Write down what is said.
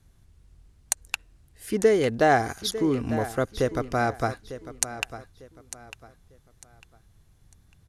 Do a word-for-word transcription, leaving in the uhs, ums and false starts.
Fida yɛ da a school mbɔfra pɛ papaapa.